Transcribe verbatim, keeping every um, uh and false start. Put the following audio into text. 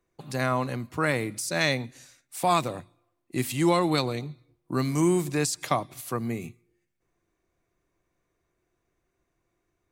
down and prayed, saying, Father, if you are willing, remove this cup from me.